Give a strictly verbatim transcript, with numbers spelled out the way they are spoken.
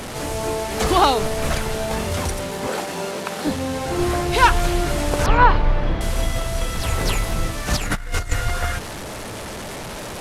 Whoa! Ah!